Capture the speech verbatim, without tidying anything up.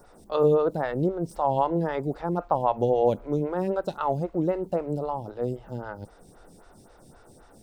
เออ แต่อันนี้มันซ้อมไง กูแค่มาต่อบท มึงแม่งก็จะเอาให้กูเล่นเต็มตลอดเลย อีห่า